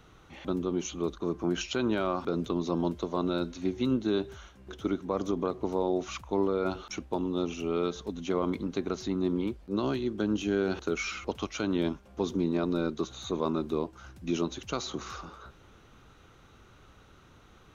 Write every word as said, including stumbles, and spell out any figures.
Będą jeszcze dodatkowe pomieszczenia, będą zamontowane dwie windy, których bardzo brakowało w szkole. Przypomnę, że z oddziałami integracyjnymi. No i będzie też otoczenie pozmieniane, dostosowane do bieżących czasów.